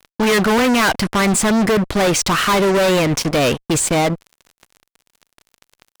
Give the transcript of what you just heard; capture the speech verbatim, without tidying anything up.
"We are going out to find some good place to hide away in today," he said.